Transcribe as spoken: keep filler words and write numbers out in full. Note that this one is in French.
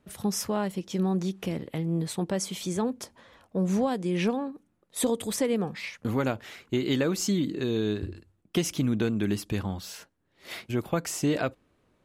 François, effectivement, dit qu'elles elles ne sont pas suffisantes. On voit des gens se retrousser les manches. Voilà. Et, et là aussi, euh, qu'est-ce qui nous donne de l'espérance ? Je crois que c'est